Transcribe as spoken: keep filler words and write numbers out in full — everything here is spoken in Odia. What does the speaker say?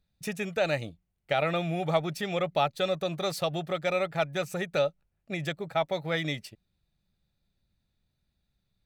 କିଛି ଚିନ୍ତା ନାହିଁ, କାରଣ ମୁଁ ଭାବୁଛି ମୋର ପାଚନ ତନ୍ତ୍ର ସବୁ ପ୍ରକାରର ଖାଦ୍ୟ ସହିତ ନିଜକୁ ଖାପ ଖୁଆଇ ନେଇଛି।